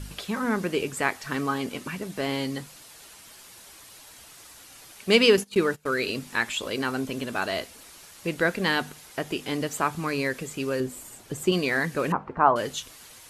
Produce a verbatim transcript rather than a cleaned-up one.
I can't remember the exact timeline. It might have been, maybe it was two or three, actually, now that I'm thinking about it. We'd broken up at the end of sophomore year because he was a senior going off to college.